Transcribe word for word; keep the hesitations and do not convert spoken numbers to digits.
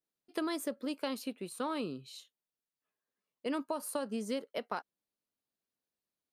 Também se aplica a instituições. Eu não posso só dizer: "Epá".